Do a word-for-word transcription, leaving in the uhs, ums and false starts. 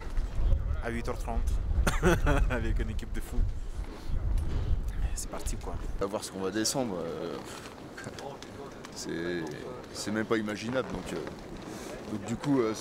à huit heures trente avec une équipe de fous. C'est parti quoi. À voir ce qu'on va descendre, euh, c'est même pas imaginable. Donc, euh, donc du coup, euh,